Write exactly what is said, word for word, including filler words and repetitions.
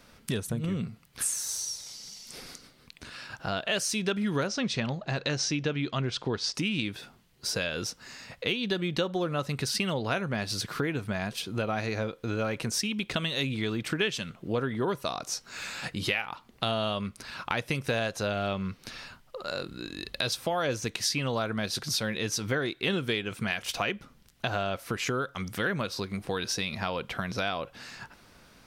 Yes, thank you. Mm. Uh, S C W Wrestling Channel at S C W underscore Steve says, A E W Double or Nothing Casino Ladder Match is a creative match that I have that I can see becoming a yearly tradition. What are your thoughts? Yeah, um, I think that um, uh, as far as the Casino Ladder Match is concerned, it's a very innovative match type uh, for sure. I'm very much looking forward to seeing how it turns out.